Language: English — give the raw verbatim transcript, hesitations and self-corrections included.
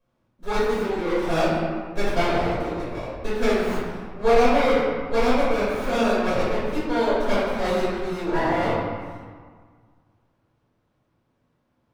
what individuals have the power to develop. Because whatever, whatever the son, whatever people try to tell you who you are,